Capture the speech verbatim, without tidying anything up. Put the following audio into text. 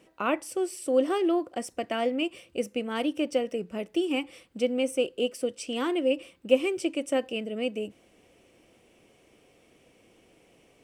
आठ सौ सोलह लोग अस्पताल में इस बीमारी के चलते भर्ती हैं, जिनमें से एक सौ छियानवे गहन चिकित्सा केंद्र में देख